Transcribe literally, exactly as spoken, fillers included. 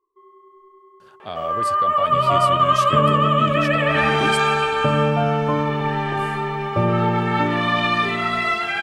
А в этих компаниях есть юридические отделы или штаб.